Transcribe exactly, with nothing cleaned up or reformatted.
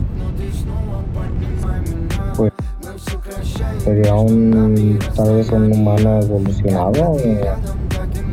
Pues sería un tal vez un humano evolucionado. Eh,